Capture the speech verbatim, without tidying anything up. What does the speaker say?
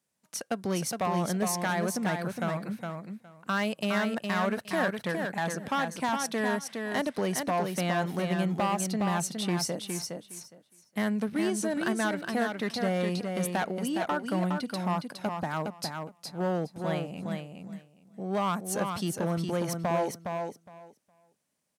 a blaze ball in the sky with a microphone. I am out of character as a podcaster and a blaze ball fan living in Boston, Massachusetts. And the reason I'm out of character today is that we are going to talk about role-playing. Lots of people in blaze ball